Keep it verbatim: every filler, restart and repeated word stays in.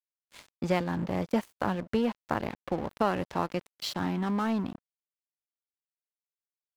gällande gästarbetare på företaget China Mining.